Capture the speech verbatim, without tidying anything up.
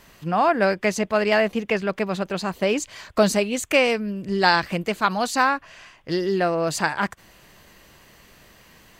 ¿no? Lo que se podría decir que es lo que vosotros hacéis. Conseguís que la gente famosa, los actores